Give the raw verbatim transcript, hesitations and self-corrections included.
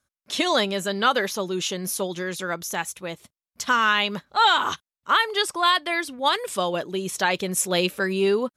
Killing is another solution soldiers are obsessed with. Time. Ugh! I'm just glad there's one foe at least I can slay for you.